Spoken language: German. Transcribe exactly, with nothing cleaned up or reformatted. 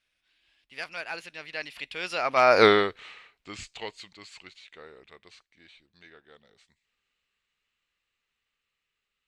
Die werfen halt alles ja wieder in die Fritteuse, aber äh, das ist trotzdem, das ist richtig geil, Alter. Das gehe ich mega gerne essen.